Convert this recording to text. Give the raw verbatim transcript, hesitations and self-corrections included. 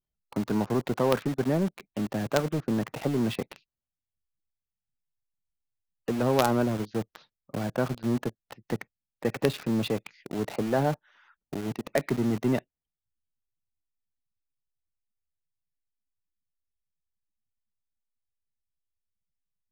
كنت المفروض تطور فيه البرنامج، انت هتاخده في انك تحل المشاكل اللي هو عملها بالظبط، وهتاخده ان انت ت- تك- تكتشف المشاكل وتحلها وتتأكد ان الدنيا.